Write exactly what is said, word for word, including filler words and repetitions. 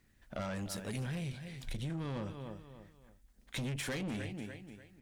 uh, and say, you know, hey, could you uh, could you train me?